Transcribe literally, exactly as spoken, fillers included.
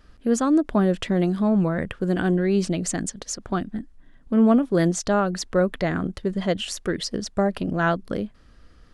He was on the point of turning homeward with an unreasoning sense of disappointment, when one of Lynn's dogs broke down through the hedge spruces, barking loudly.